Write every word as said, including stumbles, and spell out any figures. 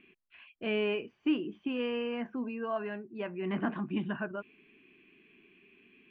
Eh, sí, sí he subido avión y avioneta también, la verdad.